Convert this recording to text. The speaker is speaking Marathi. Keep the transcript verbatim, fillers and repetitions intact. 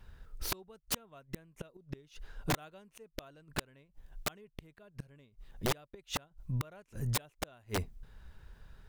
सोबतच्या वाद्यांचा उद्देश रागांचे पालन करणे आणि ठेका धरणे यापेक्षा बराच जास्त आहे.